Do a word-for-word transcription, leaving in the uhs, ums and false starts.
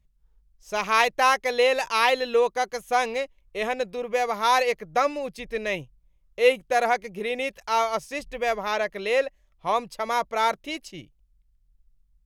सहायताक लेल आयल लोकक सङ्ग एहन दुर्व्यवहार एकदम उचित नहि। एहि तरहक घृणित आ अशिष्ट व्यवहारक लेल हम क्षमाप्रार्थी छी।